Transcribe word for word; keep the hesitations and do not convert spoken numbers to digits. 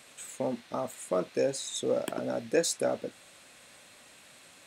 from our front desk, so on our desktop,